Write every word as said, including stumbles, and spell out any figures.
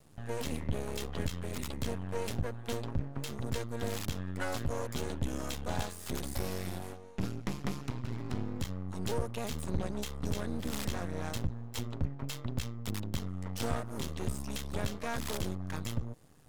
Get the money, you want to do la la. Trouble, just sleep, young guy, go come.